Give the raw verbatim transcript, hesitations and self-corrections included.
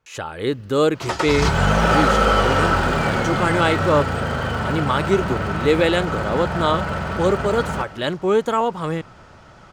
शाळेंत दर खेपे नव्या इश्टांकडल्यान भुतांच्यो काणयो आयकप आनी मागीर दोंगुल्लेवेल्यान घरा वतना परपरत फाटल्यान पळयत रावप हावें.